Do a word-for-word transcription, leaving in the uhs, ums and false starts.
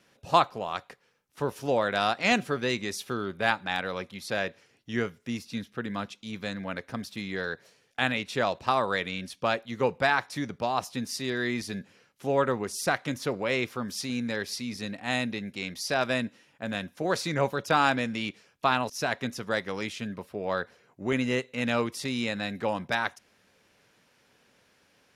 puck luck for Florida and for Vegas for that matter. Like you said, you have these teams pretty much even when it comes to your N H L power ratings. But you go back to the Boston series, and Florida was seconds away from seeing their season end in Game seven and then forcing overtime in the final seconds of regulation before winning it in O T and then going back.